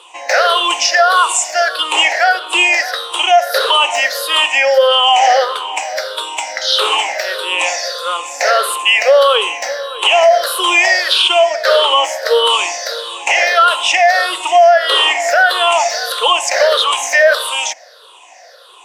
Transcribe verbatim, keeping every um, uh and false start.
На участок не ходить, проспать и все дела. Шумный ветер за спиной, я услышал голос твой, и очей твоих заря сквозь кожу сердца.